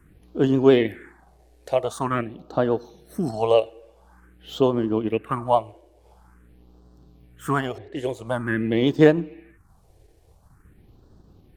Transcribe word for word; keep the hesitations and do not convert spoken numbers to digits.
因为他的受难里，他又复活了，所以我们有有了盼望。所以弟兄姊妹们，每一天